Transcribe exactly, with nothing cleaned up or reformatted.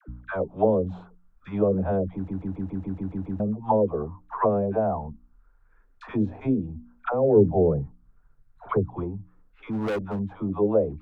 At once, the unhappy mother cried out, "'Tis he, our boy." Quickly, he led them to the lake.